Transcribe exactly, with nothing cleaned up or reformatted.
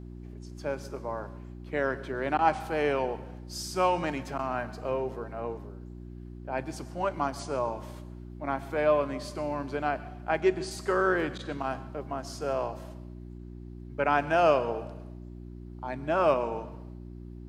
It's a test of our character. And I fail so many times over and over. I disappoint myself when I fail in these storms, and I, I get discouraged in my, of myself. But I know, I know